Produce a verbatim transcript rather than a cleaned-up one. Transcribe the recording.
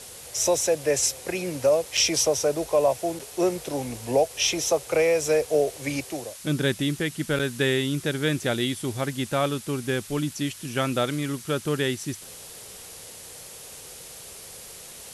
să se desprindă și să se ducă la fund într-un bloc și să creeze o viitură. Între timp, echipele de intervenție ale I S U Harghita, alături de polițiști, jandarmi, lucrători ai sistemului,